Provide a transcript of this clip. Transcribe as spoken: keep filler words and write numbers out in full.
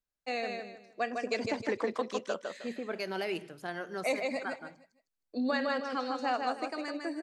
Eh, bueno, bueno, si quieres te explico un poquito. Sí, sí, porque no la he visto, o sea, no, no sé. Eh, bueno, chamo, o sea, básicamente